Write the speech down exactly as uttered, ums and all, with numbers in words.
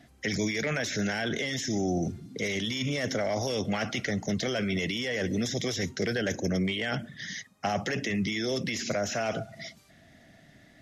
El gobierno nacional, en su eh, línea de trabajo dogmática en contra de la minería y algunos otros sectores de la economía, ha pretendido disfrazar